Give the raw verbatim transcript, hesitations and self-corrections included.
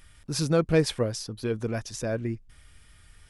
"This is no place for us," observed the latter sadly.